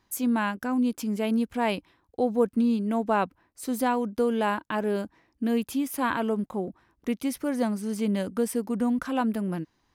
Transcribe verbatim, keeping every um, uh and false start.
सिमा गावनिथिंजायनिफ्राय अबधनि नवाब शुजा उद दौला आरो नैथि शाह आलमखौ ब्रिटिशफोरजों जुजिनो गोसो गुदुं खालामदोंमोन।